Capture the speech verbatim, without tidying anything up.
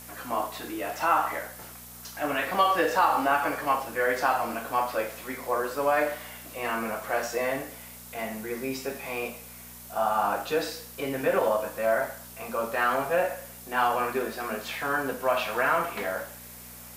come up to the uh, top here. And when I come up to the top, I'm not going to come up to the very top. I'm going to come up to like three quarters of the way, and I'm going to press in and release the paint uh, just in the middle of it there and go down with it. Now what I'm going to do is I'm going to turn the brush around here